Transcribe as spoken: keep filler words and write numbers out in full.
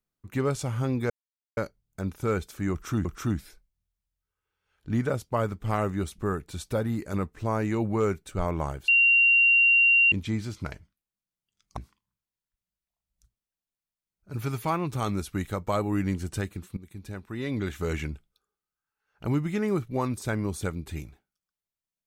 Give us a hunger and thirst for your truth. Your truth. Lead us by the power of your Spirit to study and apply your word to our lives. In Jesus' name. And for the final time this week, our Bible readings are taken from the Contemporary English Version. And we're beginning with First Samuel seventeen.